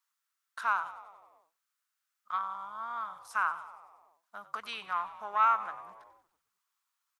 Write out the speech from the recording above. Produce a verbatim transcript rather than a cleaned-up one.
ค่ะอ๋อค่ะเออก็ดีเนาะเพราะว่าเหมือน